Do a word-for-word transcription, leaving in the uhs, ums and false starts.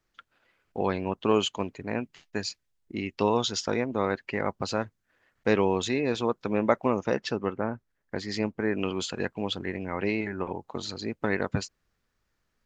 o en otros continentes y todo se está viendo a ver qué va a pasar. Pero sí, eso también va con las fechas, ¿verdad? Casi siempre nos gustaría como salir en abril o cosas así para ir a festejar.